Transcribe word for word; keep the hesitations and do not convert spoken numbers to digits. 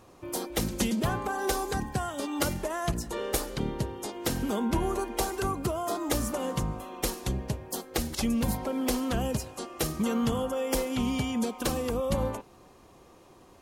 Тебя полюбят там опять, но будут по-другому звать. К чему вспоминать мне новое имя твое?